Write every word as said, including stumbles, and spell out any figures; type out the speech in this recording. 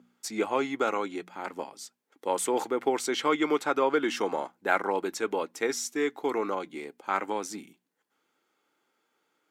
توصیه‌هایی برای پرواز. پاسخ به پرسش‌های متداول شما در رابطه با تست کرونای پروازی.